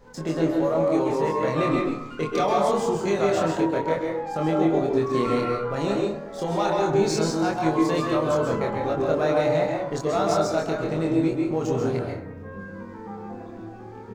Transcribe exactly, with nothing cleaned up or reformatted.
Citizen forum की ओर से पहले भी इक्यावन सौ सूखे राशन के पैकेट श्रमिकों को वितरित किए गए। वहीं सोमवार को भी संस्था की ओर से इक्यावन सौ पैकेट उपलब्ध करवाए गए हैं। इस दौरान संस्था के प्रतिनिधि भी मौजूद रहे हैं।